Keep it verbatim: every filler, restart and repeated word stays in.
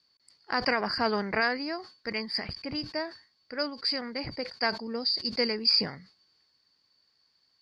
Ha trabajado en radio, prensa escrita, producción de espectáculos y televisión.